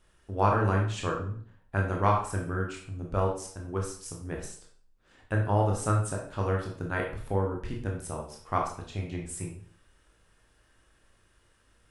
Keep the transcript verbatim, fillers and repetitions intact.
The water lines shorten, and the rocks emerge from the belts and wisps of mist, and all the sunset colors of the night before repeat themselves across the changing scene.